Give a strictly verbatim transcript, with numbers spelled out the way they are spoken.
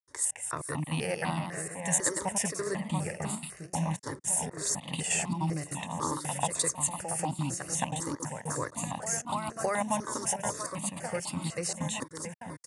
This is a possibility of almost like force, each moment of objects performing something for us, or among us, it's a relationship.